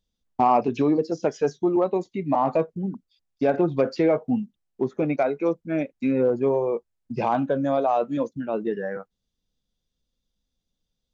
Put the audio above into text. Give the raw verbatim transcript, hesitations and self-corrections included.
हाँ, तो जो भी बच्चा सक्सेसफुल हुआ तो उसकी माँ का खून या तो उस बच्चे का खून उसको निकाल के उसमें अ, जो ध्यान करने वाला आदमी है उसमें डाल दिया जाएगा।